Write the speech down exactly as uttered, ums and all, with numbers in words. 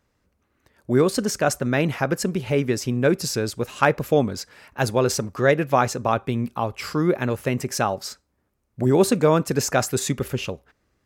We also discussed the main habits and behaviors he notices with high performers, as well as some great advice about being our true and authentic selves. We also go on to discuss the superficial,